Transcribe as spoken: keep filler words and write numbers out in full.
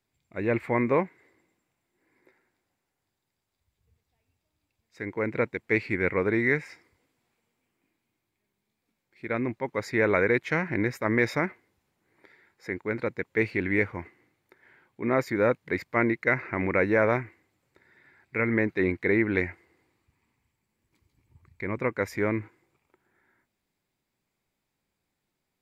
Allá al fondo se encuentra Tepeji de Rodríguez. Girando un poco hacia la derecha, en esta mesa, se encuentra Tepeji el Viejo. Una ciudad prehispánica, amurallada, realmente increíble, que en otra ocasión